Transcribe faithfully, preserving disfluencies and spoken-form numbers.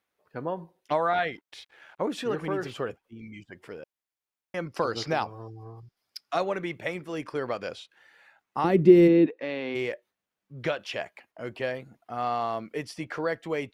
Come on. All right. I always feel You're like we first. need some sort of theme music for this. I am first. Now, I want to be painfully clear about this. I did a gut check, okay? Um, it's the correct way